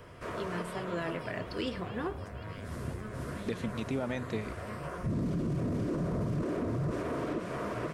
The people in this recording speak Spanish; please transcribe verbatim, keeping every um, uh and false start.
y más saludable para tu hijo, ¿no? Definitivamente.